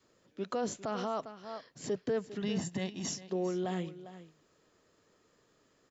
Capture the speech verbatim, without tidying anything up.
Because Tahap, certain place there is no line.